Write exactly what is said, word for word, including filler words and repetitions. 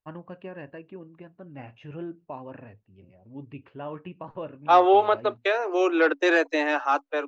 इंसानों का क्या रहता है कि उनके अंदर नेचुरल पावर रहती है यार, वो दिखलावटी पावर नहीं हाँ, वो होती मतलब भाई। क्या वो लड़ते रहते हैं, हाथ-पैर